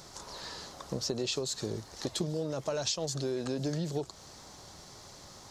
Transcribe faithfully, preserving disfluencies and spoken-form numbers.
Donc c'est des choses que, que tout le monde n'a pas la chance de, de, de vivre.